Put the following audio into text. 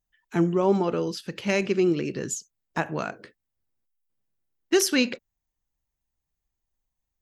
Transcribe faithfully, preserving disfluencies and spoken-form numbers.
and role models for caregiving leaders at work. This week,